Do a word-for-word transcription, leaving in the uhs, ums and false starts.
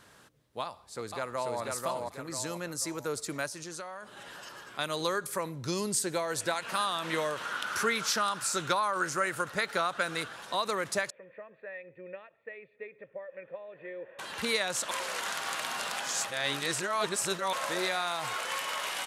Wow, so he's got it all oh, so on his phone. Can we zoom in and see what those two messages are? An alert from goon cigars dot com. Your pre-chomped cigar is ready for pickup. And the other, a text from Trump saying, do not say State Department called you. P S Is there all, this is all, the, uh...